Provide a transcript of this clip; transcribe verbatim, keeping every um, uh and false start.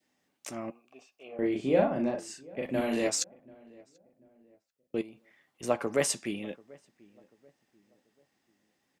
um, this area here, and that's known as our is like a recipe in it.